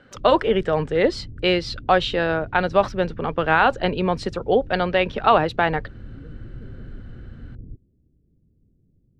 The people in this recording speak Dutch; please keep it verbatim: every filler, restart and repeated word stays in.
Wat ook irritant is, is als je aan het wachten bent op een apparaat en iemand zit erop en dan denk je, oh, hij is bijna